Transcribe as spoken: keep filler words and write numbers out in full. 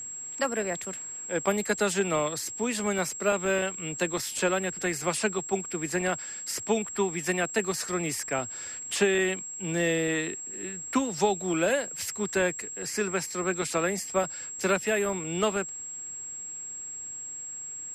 Dobry wieczór. Pani Katarzyno, spójrzmy na sprawę tego strzelania tutaj z waszego punktu widzenia, z punktu widzenia tego schroniska. Czy y, tu w ogóle wskutek sylwestrowego szaleństwa trafiają nowe